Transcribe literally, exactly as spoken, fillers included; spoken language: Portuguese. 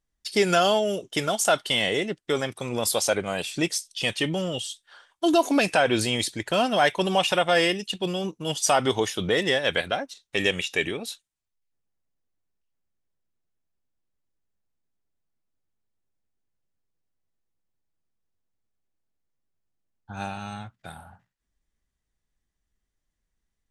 que não, que não sabe quem é ele, porque eu lembro quando lançou a série na Netflix, tinha tipo uns, uns documentáriozinhos explicando, aí quando mostrava ele, tipo, não, não sabe o rosto dele, é, é verdade? Ele é misterioso? Ah, tá.